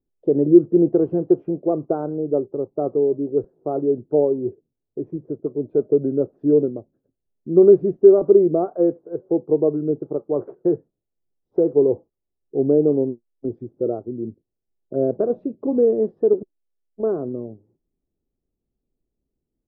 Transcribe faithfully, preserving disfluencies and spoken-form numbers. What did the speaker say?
che negli ultimi trecentocinquanta anni, dal Trattato di Westfalia in poi, esiste questo concetto di nazione, ma non esisteva prima e, e probabilmente fra qualche secolo o meno non esisterà. Quindi, eh, però sì, come essere umano,